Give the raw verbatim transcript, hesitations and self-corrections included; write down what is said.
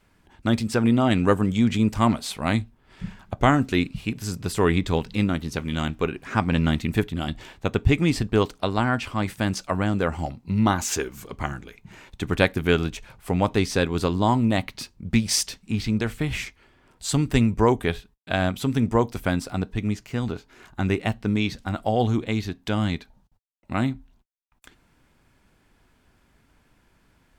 nineteen seventy-nine, Reverend Eugene Thomas, right? Apparently, he, this is the story he told in nineteen seventy-nine, but it happened in nineteen fifty-nine, that the Pygmies had built a large high fence around their home, massive apparently, to protect the village from what they said was a long-necked beast eating their fish. Something broke it, um, something broke the fence and the Pygmies killed it, and they ate the meat and all who ate it died, right?